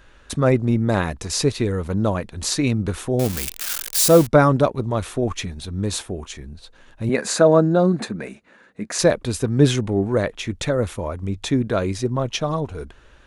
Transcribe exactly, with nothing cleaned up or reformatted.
It made me mad to sit here of a night and see him before me, so bound up with my fortunes and misfortunes, and yet so unknown to me, except as the miserable wretch who terrified me two days in my childhood.